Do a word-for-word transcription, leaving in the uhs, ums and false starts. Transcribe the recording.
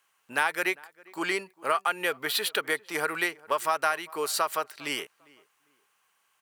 नागरिक, कुलीन र अन्य विशिष्ट व्यक्तिहरूले वफादारीको शपथ लिए।